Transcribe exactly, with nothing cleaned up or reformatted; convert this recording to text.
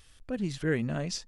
but he's very nice.